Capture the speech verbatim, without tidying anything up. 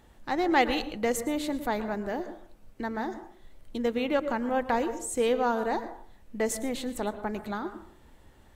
அதே மாதிரி destination file வந்து நம்ம இந்த வீடியோ கன்வெர்ட் ஆகி சேவ் ஆகிற டெஸ்டினேஷன் செலக்ட் பண்ணிக்கலாம்.